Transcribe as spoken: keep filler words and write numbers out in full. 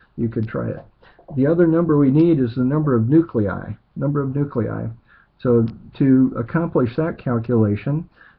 you could try it. The other number we need is the number of nuclei. Number of nuclei. So to accomplish that calculation,